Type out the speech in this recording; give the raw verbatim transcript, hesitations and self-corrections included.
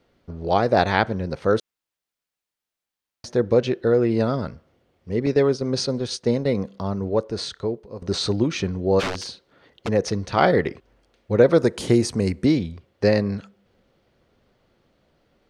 why that happened in the first place. Their budget early on. Maybe there was a misunderstanding on what the scope of the solution was in its entirety. Whatever the case may be, then